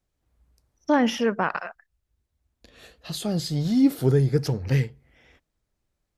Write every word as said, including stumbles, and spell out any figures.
算是吧。它算是衣服的一个种类。